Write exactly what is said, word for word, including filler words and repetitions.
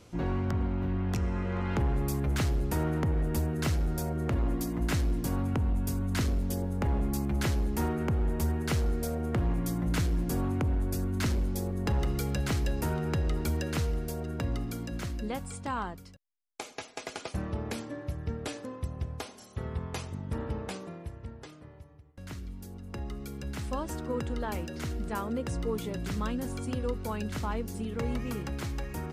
Let's start. First go to light, down exposure to minus zero point five zero E V.